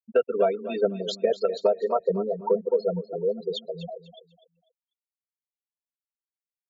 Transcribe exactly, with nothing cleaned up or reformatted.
de trobar indis amb mosquers els va temer tenir en contra els antecedents espanyols.